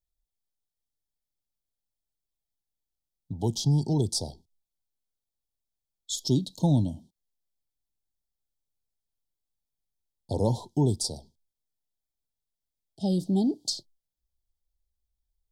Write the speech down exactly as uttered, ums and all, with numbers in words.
Boční ulice. Street corner. Roh ulice. Pavement.